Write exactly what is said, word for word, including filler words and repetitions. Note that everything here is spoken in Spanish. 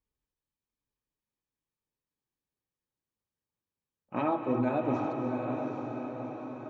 Ah, pues nada, pues, ah